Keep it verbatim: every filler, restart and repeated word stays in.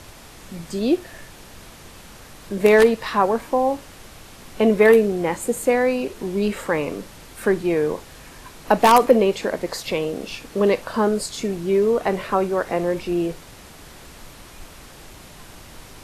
deep, very powerful, and very necessary reframe for you about the nature of exchange when it comes to you and how your energy